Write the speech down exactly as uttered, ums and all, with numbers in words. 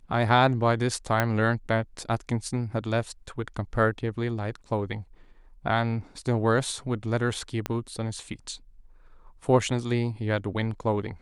I had by this time learned that Atkinson had left with comparatively light clothing, and still worse, with leather ski boots on his feet. Fortunately, he had wind clothing,